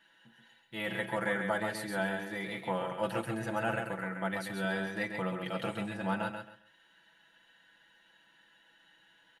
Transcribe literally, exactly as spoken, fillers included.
eh, recorrer varias ciudades de Ecuador, otro fin de semana recorrer varias ciudades de Colombia, otro fin de semana